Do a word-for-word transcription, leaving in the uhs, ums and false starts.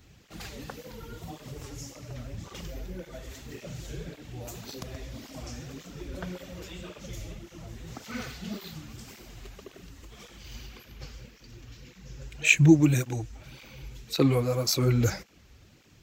شبوب الهبوب، صلوا على رسول الله.